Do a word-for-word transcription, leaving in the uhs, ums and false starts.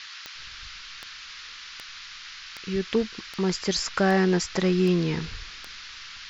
ютуб мастерская настроения